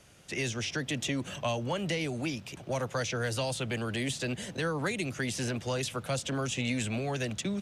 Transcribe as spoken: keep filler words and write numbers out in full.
is restricted to uh, one day a week. Water pressure has also been reduced, and there are rate increases in place for customers who use more than two